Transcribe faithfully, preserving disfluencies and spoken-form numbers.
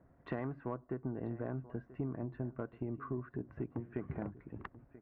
James Watt didn't invent the steam engine, but he improved it significantly.